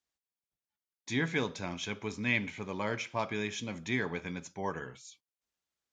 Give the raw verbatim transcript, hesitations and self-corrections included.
Deerfield Township was named for the large population of deer within its borders.